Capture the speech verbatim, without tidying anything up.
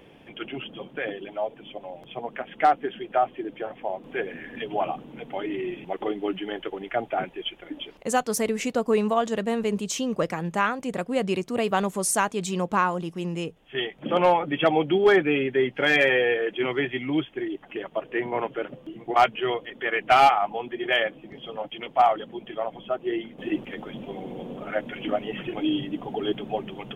giusto, e le note sono, sono cascate sui tasti del pianoforte e, e voilà, e poi il coinvolgimento con i cantanti eccetera eccetera. Esatto, sei riuscito a coinvolgere ben venticinque cantanti, tra cui addirittura Ivano Fossati e Gino Paoli, quindi... Sì, sono diciamo due dei, dei tre genovesi illustri che appartengono per linguaggio e per età a mondi diversi, che sono Gino Paoli, appunto Ivano Fossati e Izzy, che è questo rapper giovanissimo di, di Cogoleto molto molto